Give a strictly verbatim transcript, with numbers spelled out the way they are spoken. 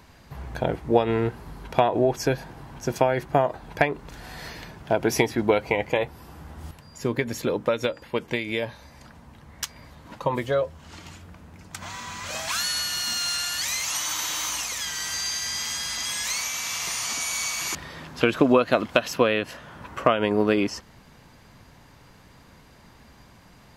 kind of one part water to five part paint, uh, but it seems to be working okay. So we'll give this a little buzz up with the uh, combi drill. So we're just going to work out the best way of priming all these.